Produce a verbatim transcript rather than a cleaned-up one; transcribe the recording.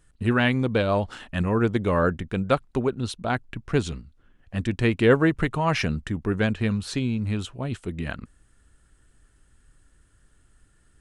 He rang the bell and ordered the guard to conduct the witness back to prison and to take every precaution to prevent him seeing his wife again.